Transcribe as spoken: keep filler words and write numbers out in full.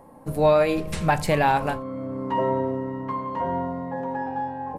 Vuoi macellarla.